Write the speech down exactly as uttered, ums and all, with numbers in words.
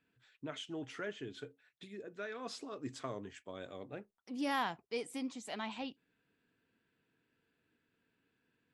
national treasures. Do you, they are slightly tarnished by it, aren't they? Yeah, it's interesting. And I hate